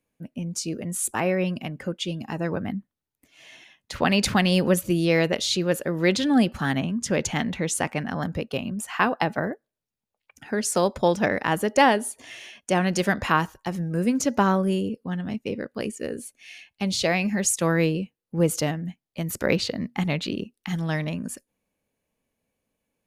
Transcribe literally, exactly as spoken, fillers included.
into inspiring and coaching other women. twenty twenty was the year that she was originally planning to attend her second Olympic Games. However, her soul pulled her, as it does, down a different path of moving to Bali, one of my favorite places, and sharing her story, wisdom, inspiration, energy, and learnings